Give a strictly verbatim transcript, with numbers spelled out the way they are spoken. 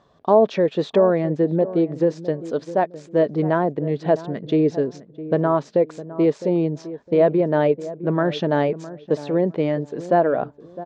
All church historians admit the existence of sects that denied the New Testament Jesus: the Gnostics, the Essenes, the Ebionites, the Marcionites, the Cerinthians, et cetera.